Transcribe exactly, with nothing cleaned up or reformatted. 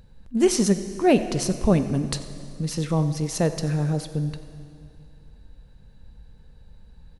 "This is a great disappointment," Missus Romsey said to her husband.